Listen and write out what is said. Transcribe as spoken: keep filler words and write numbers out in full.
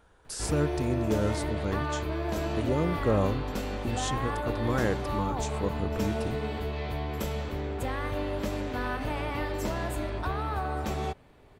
thirteen years of age, a young girl whom she had admired much for her beauty.